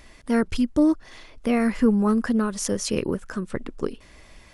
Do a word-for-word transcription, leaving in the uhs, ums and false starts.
There are people there whom one could not associate with comfortably.